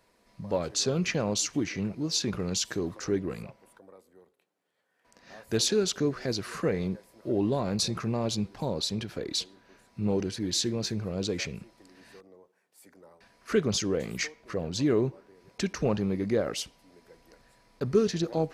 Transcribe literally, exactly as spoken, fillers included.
but turn channel switching with synchronous scope triggering. The oscilloscope has a frame or line synchronizing pulse interface, motor to signal synchronization. Frequency range from zero to twenty megahertz. Ability to operate